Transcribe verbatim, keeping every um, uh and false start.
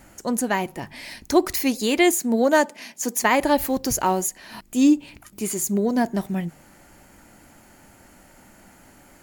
und so weiter. Druckt für jedes Monat so zwei, drei Fotos aus, die dieses Monat nochmal